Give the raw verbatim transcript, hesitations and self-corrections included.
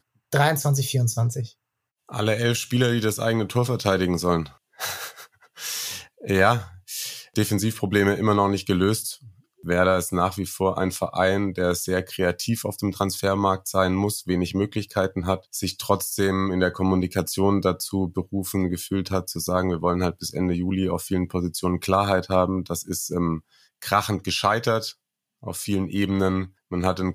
dreiundzwanzig, vierundzwanzig. Alle elf Spieler, die das eigene Tor verteidigen sollen. Ja, Defensivprobleme immer noch nicht gelöst. Werder ist nach wie vor ein Verein, der sehr kreativ auf dem Transfermarkt sein muss, wenig Möglichkeiten hat, sich trotzdem in der Kommunikation dazu berufen gefühlt hat, zu sagen, wir wollen halt bis Ende Juli auf vielen Positionen Klarheit haben. Das ist ähm, krachend gescheitert auf vielen Ebenen. Man hat einen